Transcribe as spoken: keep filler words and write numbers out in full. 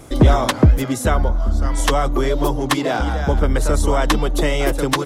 Yo, Bibi Samo, Swagwe Mohubida, Mopa Mesa Swadi Mochain at the